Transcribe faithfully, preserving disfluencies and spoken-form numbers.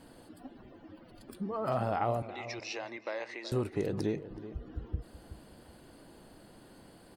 عواملی جورجانی بایەخی زۆر پێ ئەدرێ